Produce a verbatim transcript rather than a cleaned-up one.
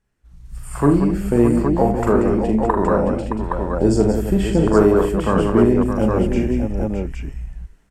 Free-phase alternating current is an efficient way of transmitting energy.